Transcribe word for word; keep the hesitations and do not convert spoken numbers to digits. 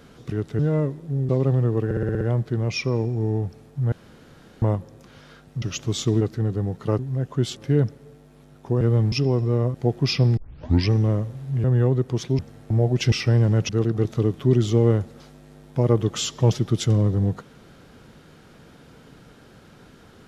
prijatelj. Ja da vremene varijanti našao u nekima što se ligatine demokratije. Nekoj se tije koja je jedan žila da pokušam služem na, ja mi ovde poslužim moguće rešenja nečega da libertaraturi zove paradoks konstitucionalne demokratije.